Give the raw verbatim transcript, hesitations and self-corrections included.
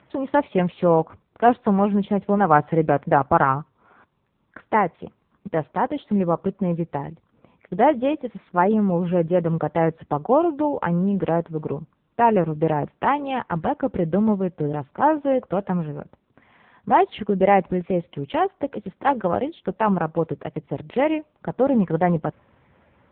Не совсем все ок. Кажется, можно начинать волноваться, ребят. Да, пора. Кстати, достаточно любопытная деталь. Когда дети со своим уже дедом катаются по городу, они играют в игру. Тайлер выбирает здание, а Бека придумывает и рассказывает, кто там живет. Мальчик выбирает полицейский участок, и сестра говорит, что там работает офицер Джерри, который никогда не подходит.